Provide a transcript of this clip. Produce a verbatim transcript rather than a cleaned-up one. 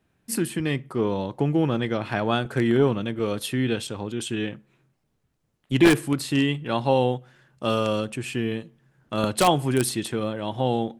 第一次去那个公共的那个海湾可以游泳的那个区域的时候，就是一对夫妻，然后呃就是呃丈夫就骑车，然后